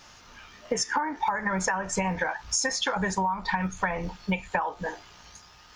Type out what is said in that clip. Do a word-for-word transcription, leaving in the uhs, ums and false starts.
His current partner is Alexandra, sister of his longtime friend Nick Feldman.